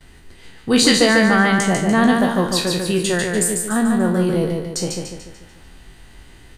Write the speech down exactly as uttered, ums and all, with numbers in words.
We should bear in mind that none of the hopes for the future is unrelated to